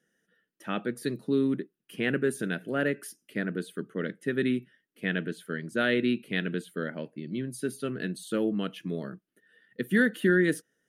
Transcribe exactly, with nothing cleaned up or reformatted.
Topics include cannabis and athletics, cannabis for productivity, cannabis for anxiety, cannabis for a healthy immune system, and so much more. If you're a curious